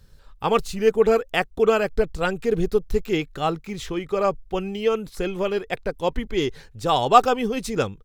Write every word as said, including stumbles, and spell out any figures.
আমার চিলেকোঠার এক কোণার একটা ট্রাঙ্কের ভেতর থেকে কাল্কির সই করা পন্নিয়িন সেলভানের একটা কপি পেয়ে যা অবাক আমি হয়েছিলাম!